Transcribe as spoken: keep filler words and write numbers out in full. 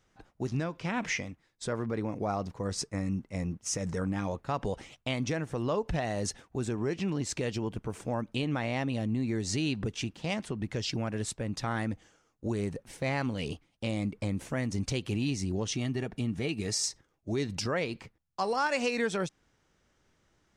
with no caption. So everybody went wild, of course, and, and said they're now a couple. And Jennifer Lopez was originally scheduled to perform in Miami on New Year's Eve, but she canceled because she wanted to spend time with family and, and friends and take it easy. Well, she ended up in Vegas with Drake. A lot of haters are